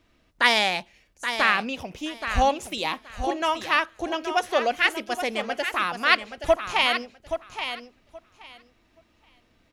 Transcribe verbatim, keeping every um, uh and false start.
แต่สามีของพี่ท้องเสียคุณน้องคะคุณน้องคิดว่าส่วนลด ห้าสิบเปอร์เซ็นต์ เนี่ยมันจะสามารถทดแทนทดแทน